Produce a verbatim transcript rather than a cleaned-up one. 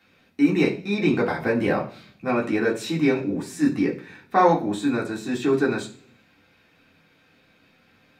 零点一零个百分点哦，那么跌了 七点五四点。法国股市呢，则是修正了